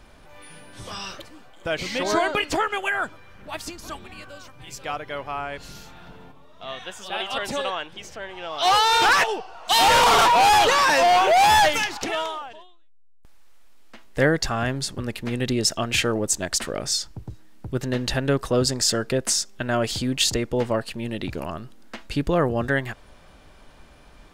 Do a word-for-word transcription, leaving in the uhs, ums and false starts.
Uh, the short, short but tournament winner. Well, I've seen so many of those. He's got to go high. Oh, this is when he turns it on. He's turning it on. Oh! Oh! Oh! Oh! Oh my God! There are times when the community is unsure what's next for us. With Nintendo closing circuits and now a huge staple of our community gone, people are wondering how